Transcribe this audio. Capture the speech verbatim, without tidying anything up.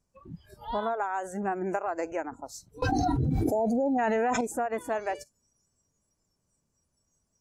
والله العظيم من درة دقيقة خاص. تدرين يعني راح يصير يصير بس.